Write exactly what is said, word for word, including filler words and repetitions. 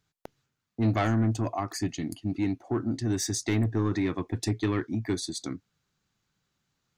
Environmental oxygen can be important to the sustainability of a particular ecosystem.